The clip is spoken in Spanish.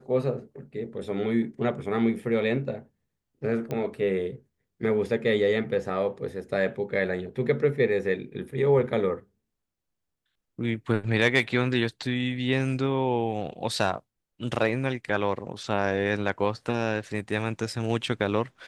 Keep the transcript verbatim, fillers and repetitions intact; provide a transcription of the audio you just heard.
cosas, porque pues soy muy, una persona muy friolenta. Entonces como que me gusta que ya haya empezado pues esta época del año. ¿Tú qué prefieres, el, el frío o el calor? Uy, pues mira que aquí donde yo estoy viviendo, o sea, reina el calor, o sea, en la costa definitivamente hace mucho calor.